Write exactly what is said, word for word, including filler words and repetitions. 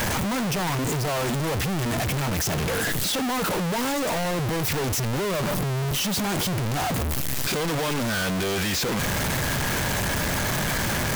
Mark John is our European economics editor. So Mark, why are birth rates in Europe just not keeping up? So on the one hand, uh, these...